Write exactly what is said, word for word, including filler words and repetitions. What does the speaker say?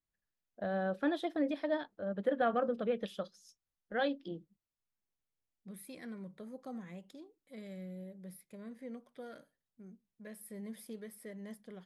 آه، فانا شايفه ان دي حاجه آه، بترجع برضو لطبيعه الشخص. رايك ايه؟ بصي انا متفقة معاكي، آه بس كمان في نقطة، بس نفسي بس الناس